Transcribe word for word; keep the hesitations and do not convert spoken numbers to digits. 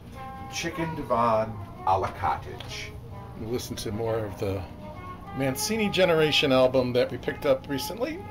chicken divan a la cottage. We'll listen to more of the Mancini Generation album that we picked up recently.